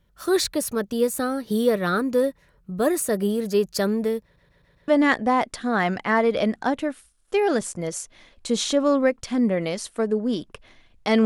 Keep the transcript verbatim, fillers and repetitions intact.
ख़ुशकिस्मतीअ सां हीअ रांदि बरसग़ीर जे चंद even at that time added an utter fearlessness to chivalric tenderness for the weak, and